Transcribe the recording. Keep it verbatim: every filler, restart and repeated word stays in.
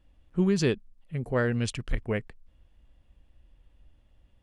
"Who is it?" inquired Mister Pickwick.